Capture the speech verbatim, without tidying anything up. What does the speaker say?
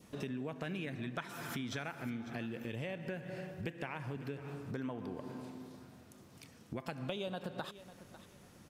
الوطنية للبحث في جرائم الإرهاب بالتعهد بالموضوع. وقد بينت التحقيق